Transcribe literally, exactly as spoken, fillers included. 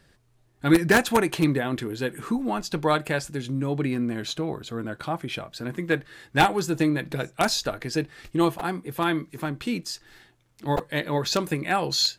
I mean, that's what it came down to, is that who wants to broadcast that there's nobody in their stores or in their coffee shops? And I think that that was the thing that got us stuck, is that, you know, if I'm if I'm if I'm Pete's or or something else,